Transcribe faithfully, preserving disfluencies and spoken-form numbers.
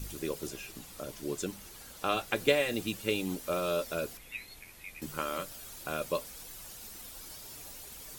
to the opposition uh, towards him. Uh, again, he came uh, uh, in power, uh, but